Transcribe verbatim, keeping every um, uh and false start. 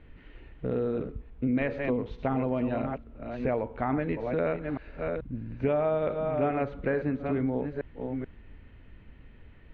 mesto stanovanja selo Kamenica, da danas prezentujemo